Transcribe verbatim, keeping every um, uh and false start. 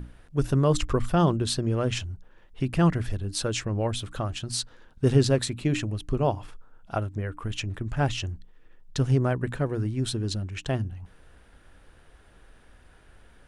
With the most profound dissimulation, he counterfeited such remorse of conscience that his execution was put off, out of mere Christian compassion, till he might recover the use of his understanding.